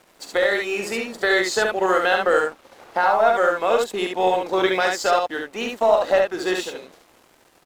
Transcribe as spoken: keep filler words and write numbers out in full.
It's very easy, it's very simple to remember. However, most people, including myself, your default head position